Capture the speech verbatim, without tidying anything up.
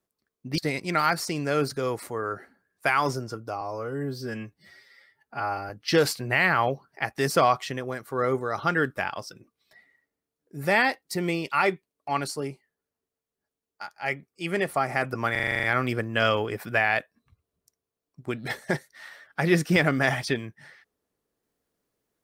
these, you know, I've seen those go for thousands of dollars, and uh, just now at this auction, it went for over a hundred thousand. That to me, I honestly, I, I even if I had the money, I don't even know if that would. I just can't imagine